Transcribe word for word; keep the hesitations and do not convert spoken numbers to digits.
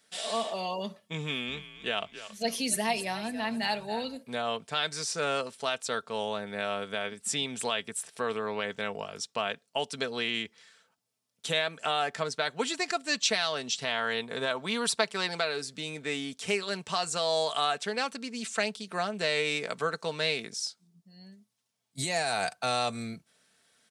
Uh-oh. Mm-hmm. Yeah. It's like he's that young. I'm that old. No, time's just a flat circle, and uh, that it seems like it's further away than it was. But ultimately, Cam uh, comes back. What'd you think of the challenge, Taryn? That we were speculating about it as being the Caitlyn puzzle. Uh, it turned out to be the Frankie Grande vertical maze. Mm-hmm. Yeah. Um,